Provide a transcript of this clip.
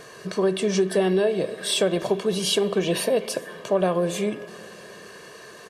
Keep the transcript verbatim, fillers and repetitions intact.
Pourrais-tu jeter un œil sur les propositions que j'ai faites pour la revue